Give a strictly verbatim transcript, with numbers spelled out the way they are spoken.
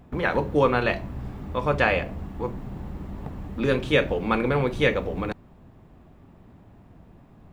ไม่อยากรบกวนมันแหละก็เข้าใจอ่ะว่าเรื่องเครียดผมมันก็ไม่ต้องมาเครียดกับผมนะ